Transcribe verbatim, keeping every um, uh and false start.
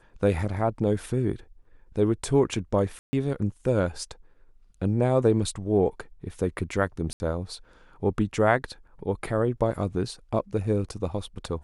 They had had no food. They were tortured by fever and thirst, and now they must walk, if they could drag themselves, or be dragged or carried by others up the hill to the hospital.